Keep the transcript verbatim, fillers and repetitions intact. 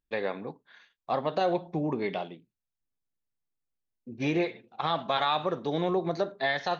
ले गए हम लोग। और पता है वो टूट गई डाली, गिरे। हाँ बराबर दोनों लोग, मतलब ऐसा